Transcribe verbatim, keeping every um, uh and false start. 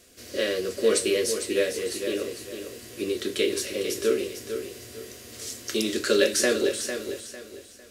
And of course the answer to that is, you know, you need to get your history. You need to collect samples.